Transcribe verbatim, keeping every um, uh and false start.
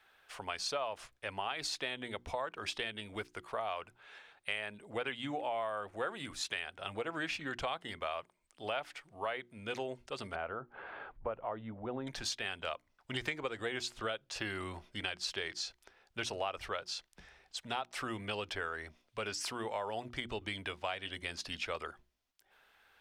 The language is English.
for myself, am I standing apart or standing with the crowd? And whether you are, wherever you stand, on whatever issue you're talking about, left, right, middle, doesn't matter, but are you willing to stand up? When you think about the greatest threat to the United States, there's a lot of threats. It's not through military, but it's through our own people being divided against each other.